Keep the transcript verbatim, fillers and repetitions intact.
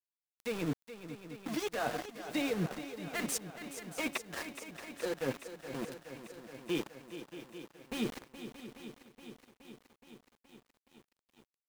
den, wieder, den, ins, x,